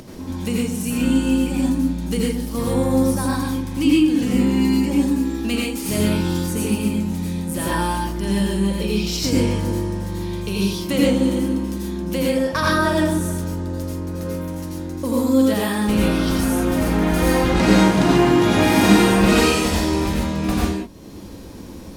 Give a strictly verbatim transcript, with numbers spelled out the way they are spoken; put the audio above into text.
Wir siegen, wir froh sein, nie lügen. Mit sechzehn sagte ich still, ich will, will alles oder nichts.